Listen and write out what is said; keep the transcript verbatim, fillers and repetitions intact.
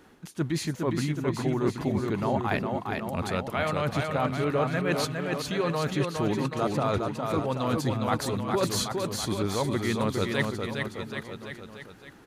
ist ein bisschen verbliebener Kohlepunkt, genau ein. neunzehnhundertdreiundneunzig kam Müller, Nemetz, vierundneunzig Ton und Lattal, fünfundneunzig Max und Kurz, zu Saisonbeginn neunzehnhundertsechsundsiebzig.